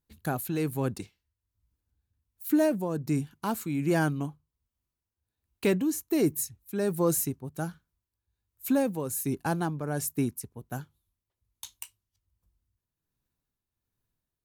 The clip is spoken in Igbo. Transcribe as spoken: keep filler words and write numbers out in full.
ka Flavour dị. Flavour dị afọ iri anọ. Kedu steeti Flavour si pụta? Flavour si Anambra steeti pụta.